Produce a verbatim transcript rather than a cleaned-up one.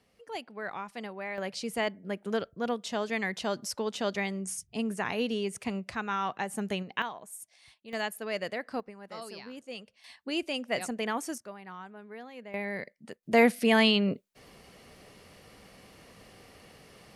think like we're often aware, like she said, like little, little children or ch- school children's anxieties can come out as something else. You know, that's the way that they're coping with it. Oh, so yeah. we think, we think that yep. something else is going on when really they're, they're feeling